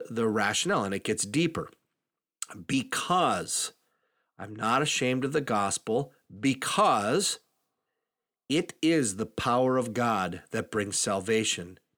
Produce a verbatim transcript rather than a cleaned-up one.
the rationale, and it gets deeper. Because I'm not ashamed of the gospel, because it is the power of God that brings salvation